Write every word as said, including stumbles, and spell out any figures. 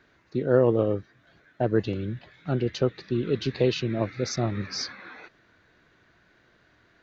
the Earl of Aberdeen, undertook the education of the sons.